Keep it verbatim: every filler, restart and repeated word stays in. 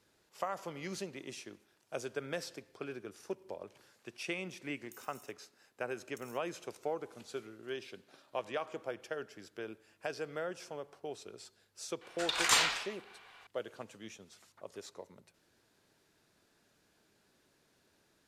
Far from using the issue as a domestic political football, the changed legal context that has given rise to further consideration of the Occupied Territories Bill has emerged from a process supported and shaped by the contributions of this government.